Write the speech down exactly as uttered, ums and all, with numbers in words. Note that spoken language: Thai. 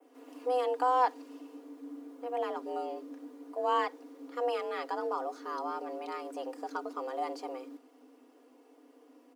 ไม่งั้นก็ไม่เป็นไรหรอกมึงกูว่าถ้าไม่งั้นน่ะก็ต้องบอกลูกค้าว่ามันไม่ได้จริงๆคือเขาเพิ่งขอมาเลื่อนใช่ไหม